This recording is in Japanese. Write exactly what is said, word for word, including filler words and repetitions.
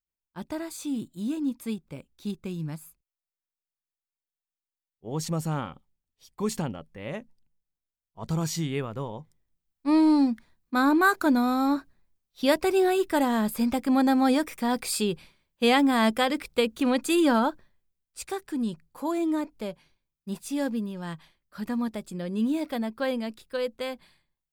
新しい家について聞いています。大島さん、引っ越したんだって？新しい家はどう？うん、まあまあかな。日当たりがいいから洗濯物もよく乾くし、部屋が明るくて気持ちいいよ。近くに公園があって、日曜日には子供たちの賑やかな声が聞こえて、